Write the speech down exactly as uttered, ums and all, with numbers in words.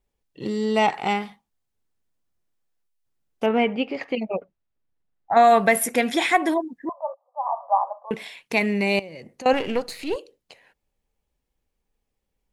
لا. طب هديك اختيارات. اه بس كان في حد هو المفروض على طول. كان آه، طارق لطفي